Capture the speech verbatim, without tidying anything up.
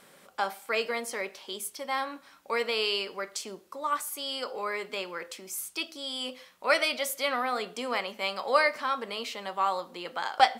a fragrance or a taste to them, or they were too glossy, or they were too sticky, or they just didn't really do anything, or a combination of all of the above. But